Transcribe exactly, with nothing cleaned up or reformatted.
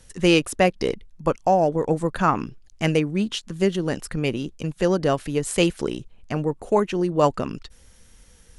they expected, but all were overcome, and they reached the Vigilance Committee in Philadelphia safely and were cordially welcomed.